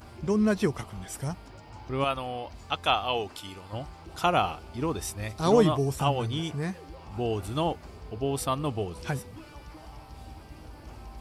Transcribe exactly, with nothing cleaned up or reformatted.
どんな字を書くんですか？これはあの赤青黄色のカラー、色ですね。青い坊さんなんですね。青に坊主のお坊さんの坊主です、はい。